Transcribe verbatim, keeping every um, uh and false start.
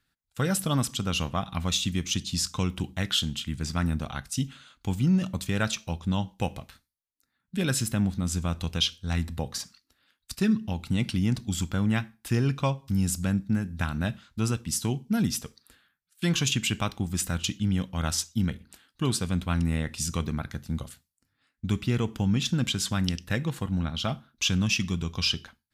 Twoja strona sprzedażowa, a właściwie przycisk Call to Action, czyli wezwania do akcji, powinny otwierać okno pop-up. Wiele systemów nazywa to też Lightbox. W tym oknie klient uzupełnia tylko niezbędne dane do zapisu na listę. W większości przypadków wystarczy imię oraz e-mail, plus ewentualnie jakieś zgody marketingowe. Dopiero pomyślne przesłanie tego formularza przenosi go do koszyka.